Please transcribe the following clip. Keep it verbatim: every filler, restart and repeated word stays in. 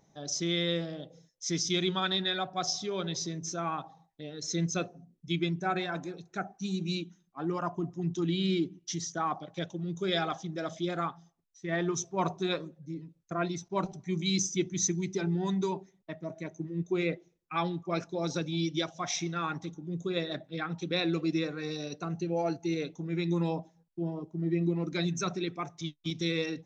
Eh, se, se si rimane nella passione senza, eh, senza diventare cattivi, allora a quel punto lì ci sta, perché comunque alla fine della fiera, se è lo sport di, tra gli sport più visti e più seguiti al mondo, è perché comunque ha un qualcosa di, di affascinante. Comunque è, è anche bello vedere tante volte come vengono, come vengono organizzate le partite,